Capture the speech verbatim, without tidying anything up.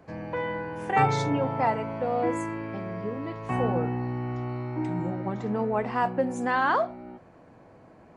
fresh new characters in Unit four. Do you want to know what happens now?